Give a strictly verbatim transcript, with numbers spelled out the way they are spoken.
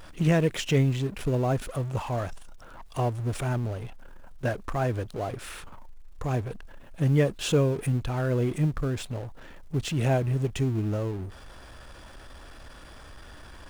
He had exchanged it for the life of the hearth, of the family, that private life, private, and yet so entirely impersonal, which he had hitherto loathed.